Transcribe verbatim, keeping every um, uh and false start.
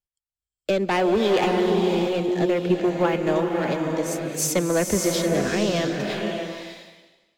And by we, I mean me and other people who I know who are in this similar position that I am.